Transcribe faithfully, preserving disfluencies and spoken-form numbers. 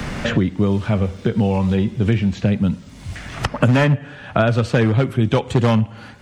Next week we'll have a bit more on the, the vision statement. And then, uh, as I say, we're hopefully adopted on